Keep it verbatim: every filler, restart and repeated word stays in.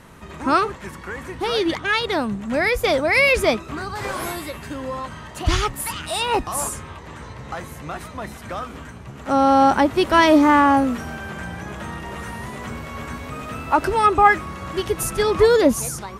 Huh? Hey, the item. Where is it? Where is it? Move it or lose it, cool. That's it. Oh, I smashed my skull. Uh, I think I have. Oh, come on, Bart. We can still do this.